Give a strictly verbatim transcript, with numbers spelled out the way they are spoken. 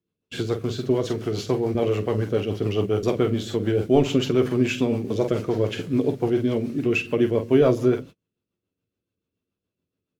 Z taką sytuacją kryzysową należy pamiętać o tym, żeby zapewnić sobie łączność telefoniczną, zatankować odpowiednią ilość paliwa pojazdy.